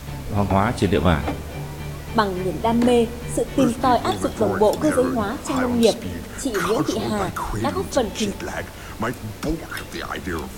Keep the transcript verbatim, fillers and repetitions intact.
hoang hóa trên địa bàn. Bằng niềm đam mê, sự tìm tòi áp dụng đồng bộ cơ giới hóa trong nông nghiệp, chị Nguyễn Thị Hà đã góp phần